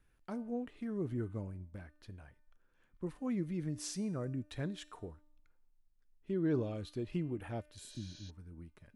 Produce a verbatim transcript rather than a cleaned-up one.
I won't hear of your going back tonight, before you've even seen our new tennis court. He realized that he would have to see it over the weekend.